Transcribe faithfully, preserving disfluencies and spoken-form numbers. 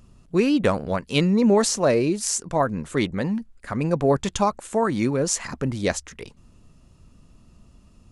We don't want any more slaves, pardon, freedmen, coming aboard to talk for you as happened yesterday.